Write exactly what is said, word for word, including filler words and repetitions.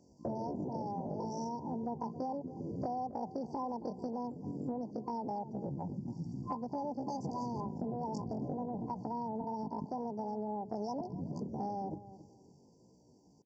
pues eh, la votación que precisa una piscina municipal de este tipo. La piscina municipal será, sin duda, la piscina municipal será una de las atracciones del año que viene. Eh,